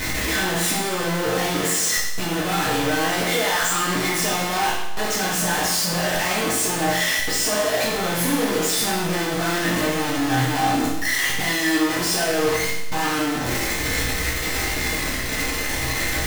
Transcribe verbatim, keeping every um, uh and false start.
you kind of feel a little angst in your body, right? Yeah. Um, and so a lot of times that sort of angst and the sort that people are feeling is from the environment they have in their home. And so, um,